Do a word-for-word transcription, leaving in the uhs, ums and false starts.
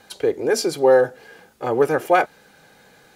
pick. And this is where, uh, with our flat